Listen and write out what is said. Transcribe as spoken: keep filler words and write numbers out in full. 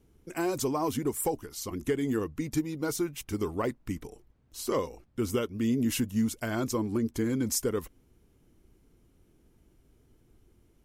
Ads allows you to focus on getting your B two B message to the right people. So, does that mean you should use ads on LinkedIn instead of